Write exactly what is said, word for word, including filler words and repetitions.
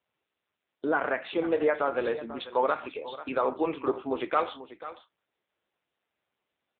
la reacció immediata de les discogràfiques i d'alguns grups musicals